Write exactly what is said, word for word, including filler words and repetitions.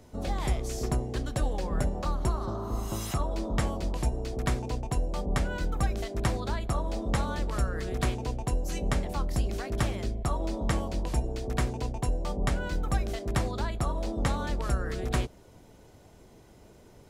Yes, and the door. Uh-huh. Oh, and the right hand pull it I. Oh my word. See, and Foxy Franken. Oh, and the right hand pull it I. Oh my word.